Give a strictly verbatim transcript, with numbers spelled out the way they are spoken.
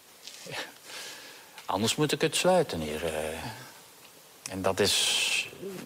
Ja. Anders moet ik het sluiten hier. Uh, en dat is